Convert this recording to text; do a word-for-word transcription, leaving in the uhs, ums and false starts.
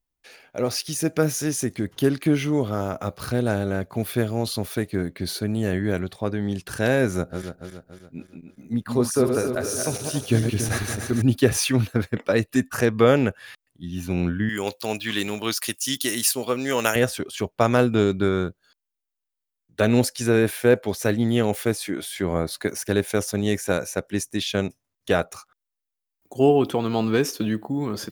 Alors ce qui s'est passé, c'est que quelques jours a après la la conférence en fait que que Sony a eu à l'E3 deux mille treize, M M Microsoft a a senti que que sa sa communication n'avait pas été très bonne. Ils ont lu, entendu les nombreuses critiques et ils sont revenus en arrière sur sur pas mal de de d'annonces qu'ils avaient fait pour s'aligner en fait sur sur, heu, ce que ce qu'allait faire Sony avec sa sa PlayStation 4. Gros retournement de veste du coup, heu, c'est